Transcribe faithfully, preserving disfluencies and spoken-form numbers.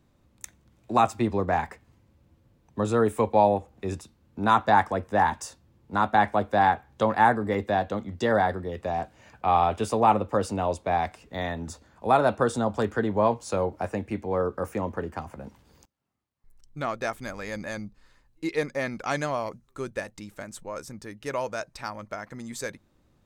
lots of people are back. Missouri football is not back like that. Not back like that. Don't aggregate that. Don't you dare aggregate that. Uh, just a lot of the personnel is back, and a lot of that personnel played pretty well, so I think people are, are feeling pretty confident. No, definitely, and and and and I know how good that defense was, and to get all that talent back. I mean, you said